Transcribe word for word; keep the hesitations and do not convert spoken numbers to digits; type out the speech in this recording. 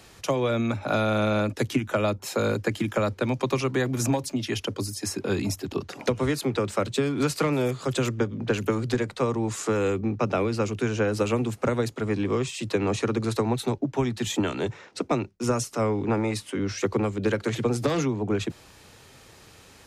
czołem te kilka lat, te kilka lat temu, po to, żeby jakby wzmocnić jeszcze pozycję Instytutu. To powiedzmy to otwarcie. Ze strony chociażby też byłych dyrektorów padały zarzuty, że za rządów Prawa i Sprawiedliwości ten ośrodek został mocno upolityczniony. Co pan zastał na miejscu już jako nowy dyrektor, jeśli pan zdążył w ogóle się